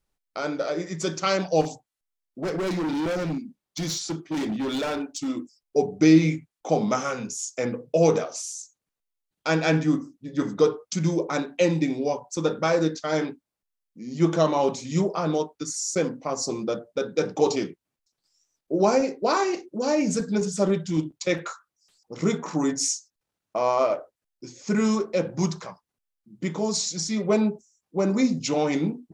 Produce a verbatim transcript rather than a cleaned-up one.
And it's a time of where, where you learn discipline, you learn to obey commands and orders. And, and you, you've got to do an ending work so that by the time you come out, you are not the same person that, that, that got in. Why, why, why is it necessary to take recruits uh, through a boot camp? Because you see, when, when we join,